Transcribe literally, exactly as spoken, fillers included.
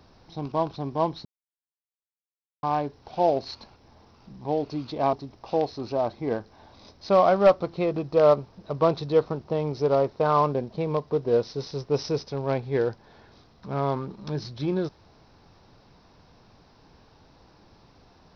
some bumps and bumps, high pulsed voltage outage pulses out here. So I replicated uh, a bunch of different things that I found and came up with this. This is the system right here. Um, it's Gina's